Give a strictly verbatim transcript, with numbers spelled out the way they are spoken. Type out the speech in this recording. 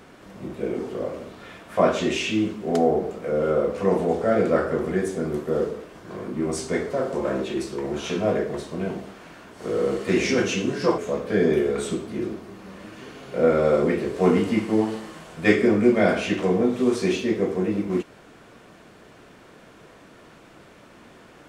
intelectuală. Face și o uh, provocare, dacă vreți, pentru că e un spectacol aici, este o scenare, cum spuneam. Uh, te joci un joc foarte subtil. Uh, uite, politicul, de când lumea și pământul, se știe că politicul